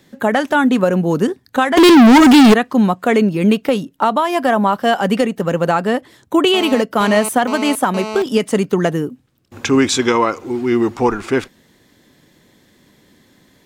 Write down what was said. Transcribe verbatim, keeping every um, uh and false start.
கடல் தாண்டி வரும்போது கடலில் மூழ்கி இறக்கும் மக்களின் எண்ணிக்கை அபாயகரமாக அதிகரித்து வருவதாக குடியேறிகளுக்கான சர்வதேச அமைப்பு எச்சரித்துள்ளது. Two weeks ago, we reported fifty